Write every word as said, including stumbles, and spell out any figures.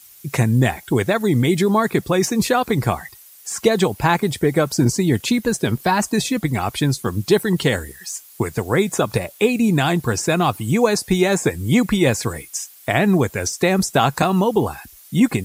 Connect with every major marketplace and shopping cart. Schedule package pickups and see your cheapest and fastest shipping options from different carriers, with rates up to eighty-nine percent off U S P S and U P S rates. And with the Stamps dot com mobile app, you can